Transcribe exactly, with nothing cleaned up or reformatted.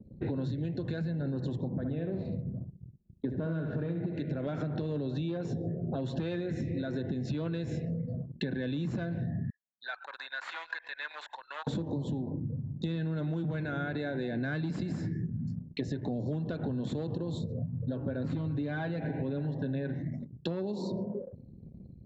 reconocimiento que hacen a nuestros compañeros que están al frente, que trabajan todos los días, a ustedes, las detenciones que realizan, la coordinación que tenemos con Oxxo, con su, tienen una muy buena área de análisis que se conjunta con nosotros, la operación diaria que podemos tener todos.